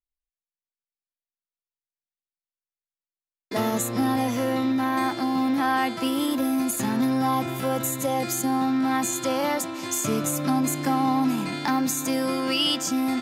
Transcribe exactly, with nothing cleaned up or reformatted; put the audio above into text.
Last night I heard my own heart beating, sounding like footsteps on my stairs. Six months gone and I'm still reaching.